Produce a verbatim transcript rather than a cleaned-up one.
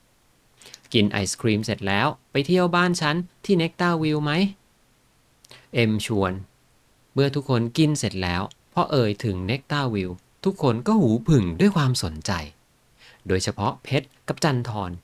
กินไอศครีมเสร็จแล้วไปเที่ยวบ้านฉันที่เน็กตาวิลไหมเอ็มชวนเมื่อทุกคนกินเสร็จแล้วพอเอ่ยถึงเน็กตาวิลทุกคนก็หูผึ่งด้วยความสนใจโดยเฉพาะเพชรกับจันทร